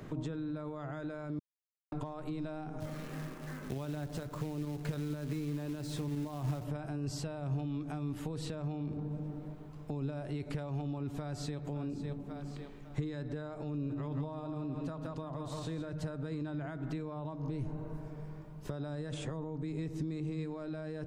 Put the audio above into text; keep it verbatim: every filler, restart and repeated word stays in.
جل وعلا قائلا ولا تكونوا كالذين نسوا الله فأنساهم أنفسهم أولئك هم الفاسقون. هي داء عضال تقطع الصلة بين العبد وربه فلا يشعر بإثمه ولا